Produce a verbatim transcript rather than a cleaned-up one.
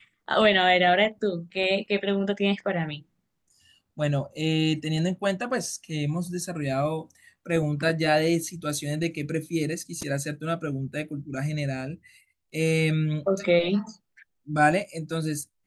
Ah, bueno, a ver, ahora tú, ¿qué, qué pregunta tienes para mí? Bueno, eh, teniendo en cuenta pues que hemos desarrollado preguntas ya de situaciones de qué prefieres, quisiera hacerte una pregunta de cultura general. Em, Ok. ¿Vale? Entonces,